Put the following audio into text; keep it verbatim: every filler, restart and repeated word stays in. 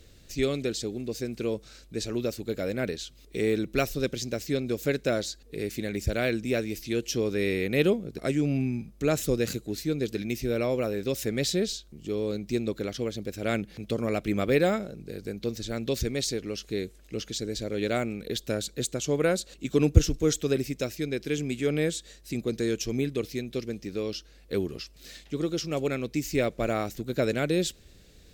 del segundo centro de salud de Azuqueca de Henares. El plazo de presentación de ofertas eh, finalizará el día dieciocho de enero. Hay un plazo de ejecución desde el inicio de la obra de doce meses. Yo entiendo que las obras empezarán en torno a la primavera. Desde entonces serán doce meses los que, los que se desarrollarán estas, estas obras, y con un presupuesto de licitación de tres millones cincuenta y ocho mil doscientos veintidós euros. Yo creo que es una buena noticia para Azuqueca de Henares.